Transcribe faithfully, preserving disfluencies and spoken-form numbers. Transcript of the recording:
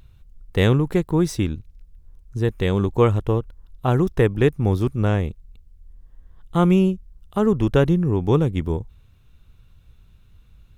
তেওঁলোকে কৈছিল যে তেওঁলোকৰ হাতত আৰু টেবলেট মজুত নাই। আমি আৰু দুটা দিন ৰ'ব লাগিব।